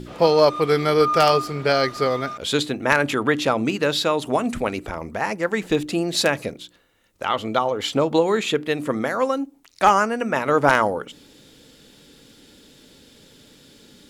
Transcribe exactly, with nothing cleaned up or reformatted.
pull up with another thousand bags on it. Assistant Manager Rich Almeida sells one twenty-pound bag every fifteen seconds. one thousand dollar snowblowers shipped in from Maryland, gone in a matter of hours.